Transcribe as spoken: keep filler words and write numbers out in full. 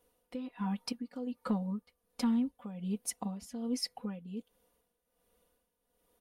They are typically called time credits or service credit.